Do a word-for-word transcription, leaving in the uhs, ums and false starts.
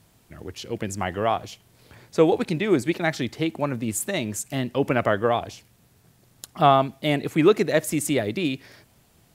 which opens my garage. So what we can do is we can actually take one of these things and open up our garage. Um, and if we look at the F C C I D,